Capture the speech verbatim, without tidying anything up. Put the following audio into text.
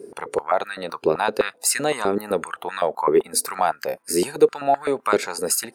При поверненні до планети всі наявні на борту наукові інструменти. З їх допомогою перша з настільки